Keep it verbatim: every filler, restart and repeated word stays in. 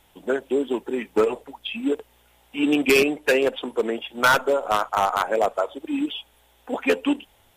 né, dois ou três danos por dia, e ninguém tem absolutamente nada a, a, a relatar sobre isso, porque tudo